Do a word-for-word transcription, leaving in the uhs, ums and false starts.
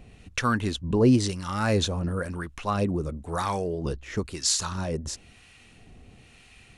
turned his blazing eyes on her, and replied with a growl that shook his sides.